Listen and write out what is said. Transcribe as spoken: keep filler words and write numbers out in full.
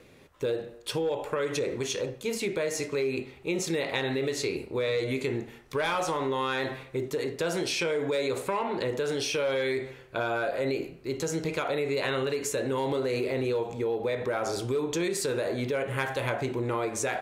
the Tor project, which gives you basically internet anonymity, where you can browse online. It, it doesn't show where you're from. It doesn't show uh, any. It doesn't pick up any of the analytics that normally any of your web browsers will do, so that you don't have to have people know exactly